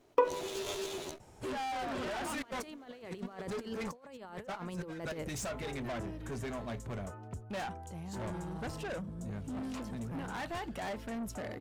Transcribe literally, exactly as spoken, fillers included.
மலை அடிவாரத்தில் கோரையாறு அமைந்துள்ளது. They start getting invited because they're not like put out. Yeah. Damn. So, that's true. Yeah. Anyway. No, I've had guy friends for